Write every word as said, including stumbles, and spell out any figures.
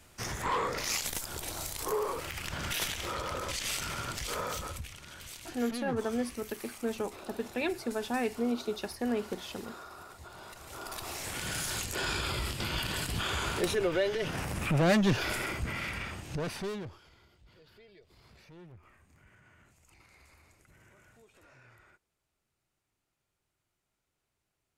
Фінансує видавництво таких книжок, та підприємці вважають нинішні часи найгіршими. Ese lo vende? Vende. É filho. É filho? Filho.